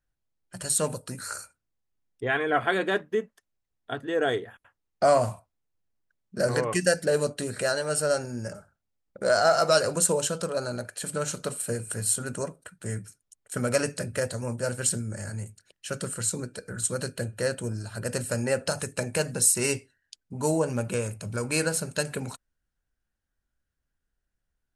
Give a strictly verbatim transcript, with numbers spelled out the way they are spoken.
هتحس هو بطيخ. يعني لو حاجة جدد هتلاقيه ريح. اه، لا غير اه. كده هتلاقيه بطيخ يعني مثلا. ابعد بص، هو شاطر، انا انا اكتشفت ان هو شاطر في في السوليد ورك، في في مجال التنكات عموما، بيعرف يرسم يعني. شاطر في رسوم الت- رسومات التنكات والحاجات الفنيه بتاعت التنكات، بس ايه، جوه المجال. طب لو جه رسم تانك